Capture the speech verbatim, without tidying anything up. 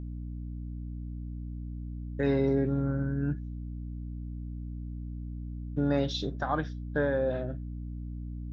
آم، ماشي. تعرف آه،